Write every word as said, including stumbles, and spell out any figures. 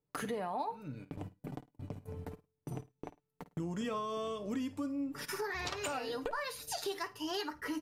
그래요? 음. 요리야, 우리 이쁜. 그래, 오빠는 수지 개 같아. 막 그랬잖아.